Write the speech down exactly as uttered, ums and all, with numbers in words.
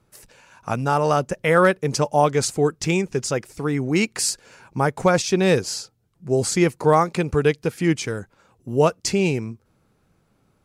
I'm not allowed to air it until August fourteenth. It's like three weeks. My question is, we'll see if Gronk can predict the future. What team